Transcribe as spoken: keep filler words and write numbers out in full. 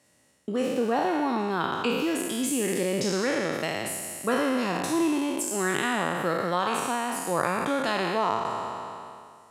With the weather warming up, it feels easier to get into the rhythm of this, whether you have twenty minutes or an hour for a Pilates class or outdoor guided walk.